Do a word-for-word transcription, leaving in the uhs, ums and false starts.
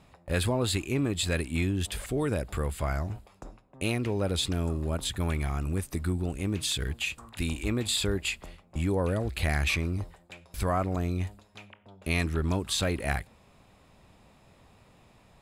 as well as the image that it used for that profile, and will let us know what's going on with the Google image search, the image search U R L caching, throttling, and remote site access.